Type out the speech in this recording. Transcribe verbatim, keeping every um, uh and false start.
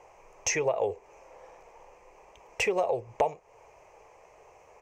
two little, two little bump